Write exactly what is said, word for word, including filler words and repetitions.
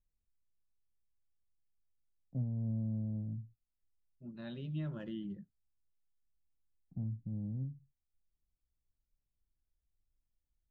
Mm, Una línea amarilla. ujú.